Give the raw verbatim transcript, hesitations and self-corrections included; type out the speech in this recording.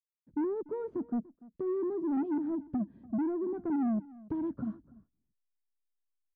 脳梗塞という文字が目に入ったブログ仲間の誰か。